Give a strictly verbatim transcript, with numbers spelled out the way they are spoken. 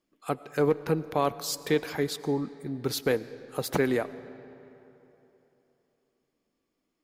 at Everton Park State High School in Brisbane, Australia.